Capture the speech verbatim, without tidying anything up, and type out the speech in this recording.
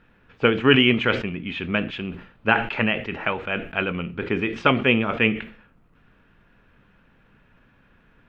So it's really interesting that you should mention that connected health element, because it's something I think